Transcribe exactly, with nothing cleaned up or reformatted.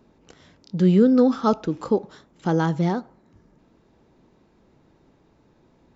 Do you know how to cook Falafel?